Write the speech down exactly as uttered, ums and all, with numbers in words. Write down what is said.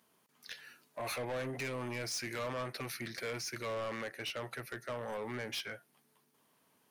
آخه با این گرونی سیگار من تا فیلتر سیگارم نکشم که فکرم آروم نمیشه.